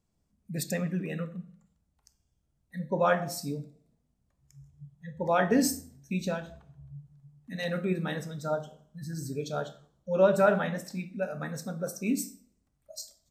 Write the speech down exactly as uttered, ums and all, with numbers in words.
This time it will be N O two. And cobalt is C O. And cobalt is three charge. And N O two is minus one charge. This is zero charge. Overall charge minus three plus minus one plus three is plus two.